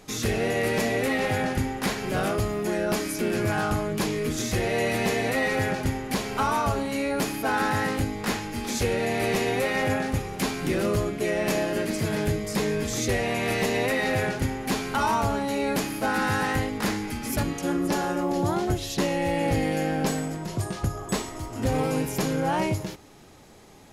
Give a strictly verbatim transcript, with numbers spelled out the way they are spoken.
Share, love will surround you. Share all you find. Share, you'll get a turn to share all you find. Sometimes I don't wanna share, though it's the right